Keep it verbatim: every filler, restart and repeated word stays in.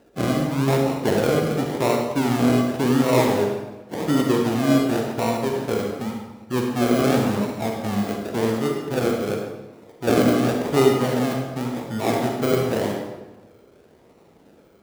not bad to talk to you for now to the usual conversation with your woman up in the closet closet, letting the program not a good one.